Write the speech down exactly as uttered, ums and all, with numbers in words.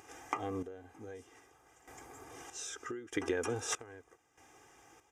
and uh, they screw together. Sorry,